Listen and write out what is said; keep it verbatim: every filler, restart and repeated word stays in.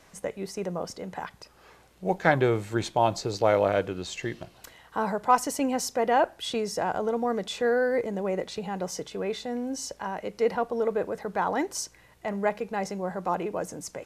that you see the most impact. What kind of response has Lila had to this treatment? Uh, her processing has sped up. She's uh, a little more mature in the way that she handles situations. Uh, it did help a little bit with her balance and recognizing where her body was in space.